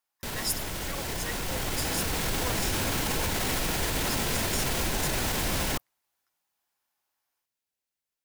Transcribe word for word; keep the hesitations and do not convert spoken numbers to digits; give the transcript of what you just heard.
La structure des animaux existe